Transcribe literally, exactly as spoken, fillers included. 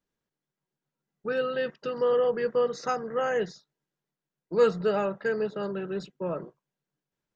We'll leave tomorrow before sunrise, was the alchemist's only response.